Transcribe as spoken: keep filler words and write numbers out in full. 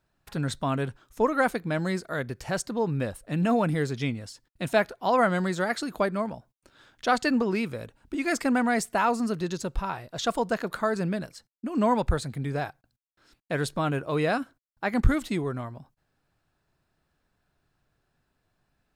Afton responded, "Photographic memories are a detestable myth, and no one here is a genius. In fact, all of our memories are actually quite normal." Josh didn't believe it, but you guys can memorize thousands of digits of pi, a shuffled deck of cards in minutes. No normal person can do that. Ed responded, "Oh yeah? I can prove to you we're normal."